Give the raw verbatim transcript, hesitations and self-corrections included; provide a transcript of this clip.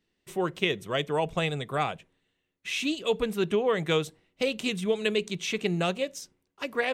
four kids, right? They're all playing in the garage. She opens the door and goes, hey, kids, you want me to make you chicken nuggets? I grab